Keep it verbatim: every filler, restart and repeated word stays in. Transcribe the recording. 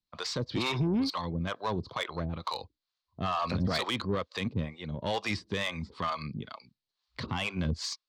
the Sesame mm-hmm. star when that role was quite radical. Um, and right. So we grew up thinking, you know, all these things from, you know, kindness